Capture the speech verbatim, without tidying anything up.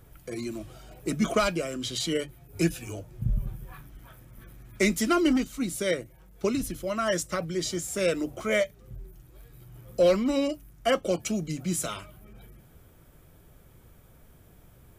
uh, you know, a big crowd I am share every home. And now me free say police if one establishes say no cre or no echo to be bisa.